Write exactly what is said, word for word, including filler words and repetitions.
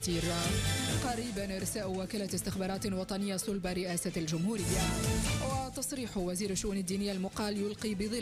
قريبا إرساء وكالة استخبارات وطنية صلب رئاسة الجمهورية. وتصريح وزير الشؤون الدينية المقال يلقي بظل